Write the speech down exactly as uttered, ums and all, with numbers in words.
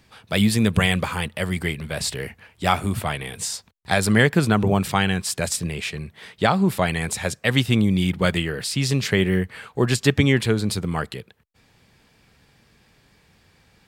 by using the brand behind every great investor, Yahoo Finance. As America's number one finance destination, Yahoo Finance has everything you need, whether you're a seasoned trader or just dipping your toes into the market.